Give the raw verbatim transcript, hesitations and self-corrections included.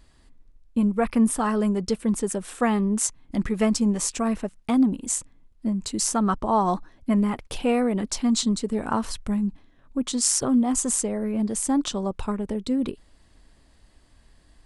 in reconciling the differences of friends and preventing the strife of enemies, and to sum up all, in that care and attention to their offspring, which is so necessary and essential a part of their duty.